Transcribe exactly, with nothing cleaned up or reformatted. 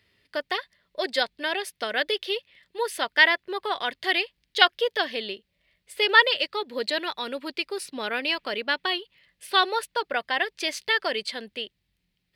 କତା ଓ ଯତ୍ନର ସ୍ତର ଦେଖି ମୁଁ ସକାରାତ୍ମକ ଅର୍ଥରେ ଚକିତ ହେଲି। ସେମାନେ ଏକ ଭୋଜନ ଅନୁଭୂତିକୁ ସ୍ମରଣୀୟ କରିବା ପାଇଁ ସମସ୍ତ ପ୍ରକାର ଚେଷ୍ଟା କରିଛନ୍ତି।